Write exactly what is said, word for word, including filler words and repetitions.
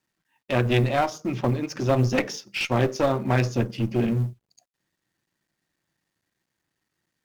er den ersten von insgesamt sechs Schweizer Meistertiteln.